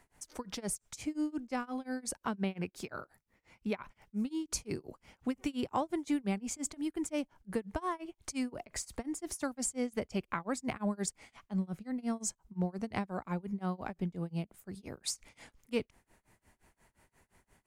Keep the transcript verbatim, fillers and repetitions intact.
for just two dollars a manicure. Yeah, me too. With the Olive and June Mani system, you can say goodbye to expensive services that take hours and hours and love your nails more than ever. I would know. I've been doing it for years. Get